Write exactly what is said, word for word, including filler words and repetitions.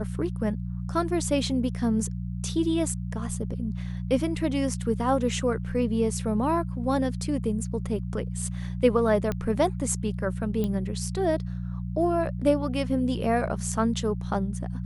frequent, conversation becomes tedious gossiping. If introduced without a short previous remark, one of two things will take place. They will either prevent the speaker from being understood, or they will give him the air of Sancho Panza,